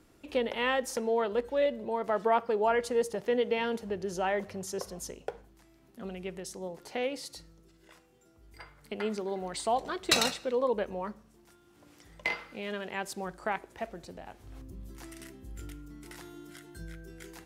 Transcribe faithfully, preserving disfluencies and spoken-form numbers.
We can add some more liquid, more of our broccoli water to this to thin it down to the desired consistency. I'm going to give this a little taste. It needs a little more salt, not too much, but a little bit more. And I'm going to add some more cracked pepper to that.